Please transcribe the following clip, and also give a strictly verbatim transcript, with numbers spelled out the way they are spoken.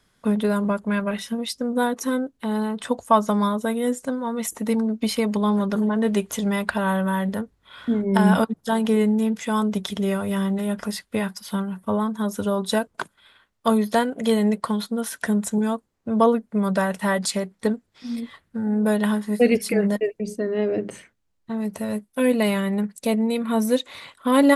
Önceden bakmaya başlamıştım zaten. Ee, çok fazla mağaza gezdim ama istediğim gibi bir şey bulamadım. Ben de diktirmeye karar verdim. Ee, Hmm. o yüzden gelinliğim şu an dikiliyor. Yani yaklaşık bir hafta sonra falan hazır olacak. O yüzden gelinlik konusunda sıkıntım yok. Balık bir model tercih ettim. Hmm, Böyle hafif Zarif içinde. gösterir seni, evet. Evet evet öyle yani. Gelinliğim hazır. Hala